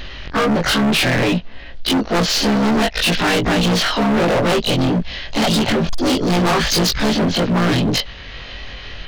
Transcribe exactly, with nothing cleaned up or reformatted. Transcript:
On the contrary, Duke was so electrified by his horrid awakening that he completely lost his presence of mind.